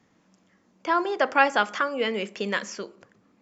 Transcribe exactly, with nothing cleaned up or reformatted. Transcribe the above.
tell me the price of Tang Yuen with Peanut Soup